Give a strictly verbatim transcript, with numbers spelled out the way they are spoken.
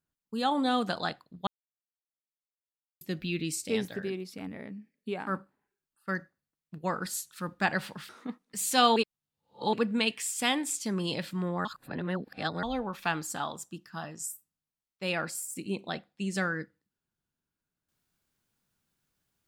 we all know that like what is the beauty standard. Is the beauty standard. Yeah. For, for worse, for better. For So it would make sense to me if more were femcells because they are see, like these are